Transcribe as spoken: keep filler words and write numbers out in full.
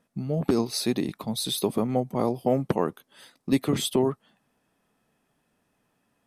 Mobile City consists of a mobile home park, liquor store,